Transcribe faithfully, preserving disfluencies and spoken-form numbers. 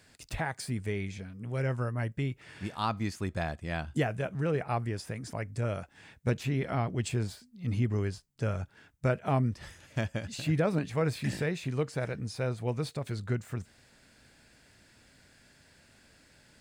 tax evasion, whatever it might be. The obviously bad, yeah. Yeah, that really obvious things like duh. But she, uh, which is in Hebrew is duh. But um, she doesn't. What does she say? She looks at it and says, well, this stuff is good for